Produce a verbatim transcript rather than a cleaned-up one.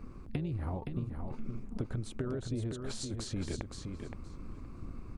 Anyhow, anyhow, the conspiracy, the conspiracy has succeeded. Has succeeded.